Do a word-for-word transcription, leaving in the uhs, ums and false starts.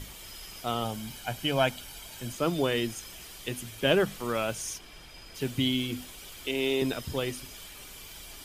Um, I feel like in some ways it's better for us to be in a place